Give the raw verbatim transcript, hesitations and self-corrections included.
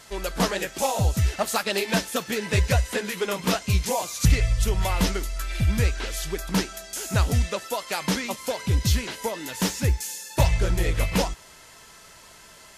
On the permanent pause, I'm socking they nuts up in their guts and leaving them bloody draws. Skip to my loot, niggas with me. Now who the fuck I be? A fucking G from the sea. Fuck a nigga, fuck.